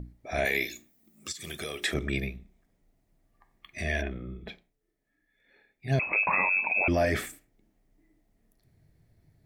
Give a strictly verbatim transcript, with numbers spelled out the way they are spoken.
I was going to go to a meeting, and, you know, life